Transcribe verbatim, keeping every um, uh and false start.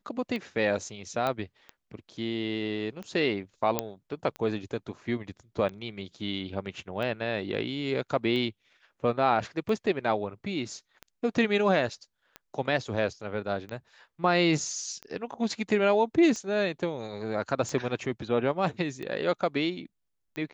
nunca botei fé, assim, sabe? Porque, não sei, falam tanta coisa de tanto filme, de tanto anime que realmente não é, né? E aí acabei falando, ah, acho que depois de terminar o One Piece, eu termino o resto. Começo o resto, na verdade, né? Mas eu nunca consegui terminar o One Piece, né? Então, a cada semana tinha um episódio a mais, e aí eu acabei meio que